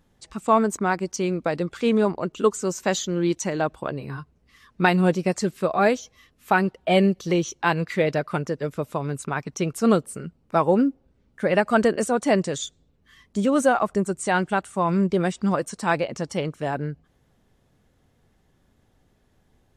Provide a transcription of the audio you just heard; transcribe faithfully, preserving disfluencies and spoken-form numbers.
Performance-Marketing bei dem Premium- und Luxus-Fashion-Retailer Breuninger. Mein heutiger Tipp für euch: Fangt endlich an, Creator-Content im Performance-Marketing zu nutzen. Warum? Creator-Content ist authentisch. Die User auf den sozialen Plattformen, die möchten heutzutage entertained werden.